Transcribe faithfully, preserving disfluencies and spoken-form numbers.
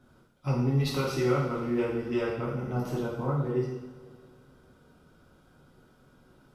Administrazioak baliabideak banatzerakoan, bereiz